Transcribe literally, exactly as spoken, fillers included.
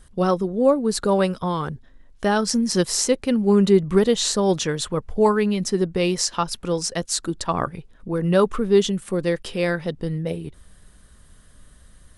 While the war was going on, thousands of sick and wounded British soldiers were pouring into the base hospitals at Scutari, where no provision for their care had been made.